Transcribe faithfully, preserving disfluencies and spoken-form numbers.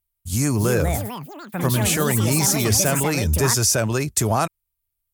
You live. From ensuring easy assembly and disassembly to on